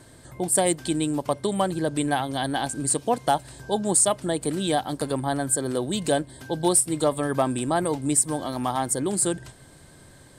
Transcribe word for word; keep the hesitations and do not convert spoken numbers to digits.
ug sahid kining mapatuman hilabi na ang anaa misuporta ug musapnay kaniya ang kagamhanan sa lalawigan ubos ni Governor Bambi Mano ug mismong ang amahan sa lungsod